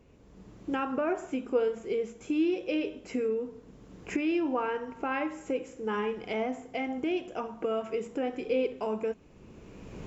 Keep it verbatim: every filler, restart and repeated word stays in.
number sequence is T eight two three one five six nine S and date of birth is twenty eight August